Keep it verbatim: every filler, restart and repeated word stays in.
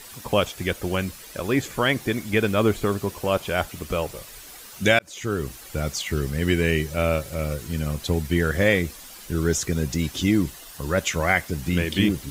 clutch to get the win. At least Frank didn't get another cervical clutch after the bell, though. That's true. That's true. Maybe they, uh, uh, you know, told Veer, hey, you're risking a D Q, a retroactive D Q. Maybe.